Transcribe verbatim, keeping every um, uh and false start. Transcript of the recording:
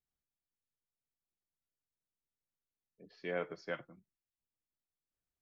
Es cierto, es cierto.